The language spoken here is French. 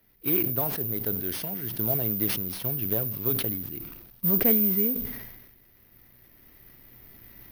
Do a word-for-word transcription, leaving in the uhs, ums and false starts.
Et dans cette méthode de champ, justement, on a une définition du verbe vocaliser. Vocaliser,